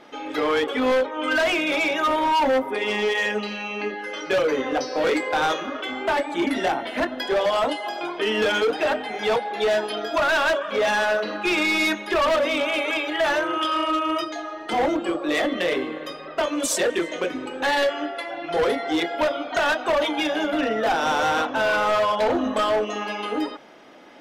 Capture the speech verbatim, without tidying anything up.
rồi chuông lấy ưu phiền. Đời là cõi tạm, ta chỉ là khách trọ, lỡ khách nhọc nhằn quá vàng kiếp trôi lăn. Thấu được lẽ này, tâm sẽ được bình an, mọi việc quanh ta coi như là ảo mộng.